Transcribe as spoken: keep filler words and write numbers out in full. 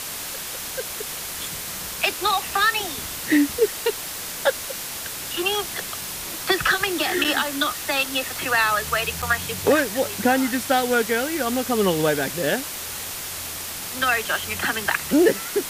It's not funny. Can you just come and get me? I'm not staying here for two hours waiting for my shift. Wait, what? Can't you just start work early? I'm not coming all the way back there. No, Josh, you're coming back.